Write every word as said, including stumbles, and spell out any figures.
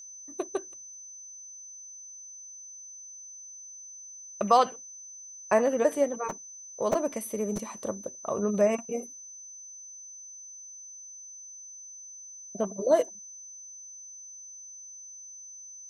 بقعد انا دلوقتي انا بقى، والله بكسر يا بنتي حتى ربنا اقول لهم بقى. طب والله